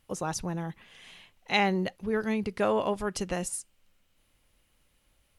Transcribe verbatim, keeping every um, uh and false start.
was last winter. And we were going to go over to this